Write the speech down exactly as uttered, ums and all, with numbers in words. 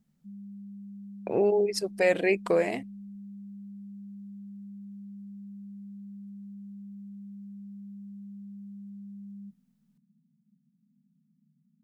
Uy, súper rico, ¿eh?